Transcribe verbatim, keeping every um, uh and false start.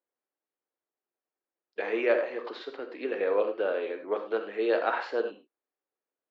ده هي هي قصتها تقيلة، هي واخدة يعني واخدة إن هي أحسن